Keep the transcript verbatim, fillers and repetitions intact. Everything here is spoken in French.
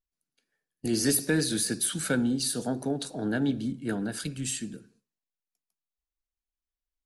Les espèces de cette sous-famille se rencontrent en Namibie et en Afrique du Sud.